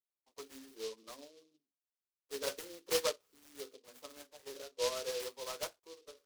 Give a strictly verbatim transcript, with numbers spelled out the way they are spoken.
como posso dizer, não, eu já tenho um emprego aqui, eu estou começando minha carreira agora, eu vou largar tudo para